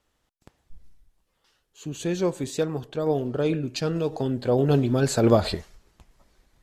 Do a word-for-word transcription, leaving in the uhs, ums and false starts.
Su sello oficial mostraba a un rey luchando contra un animal salvaje.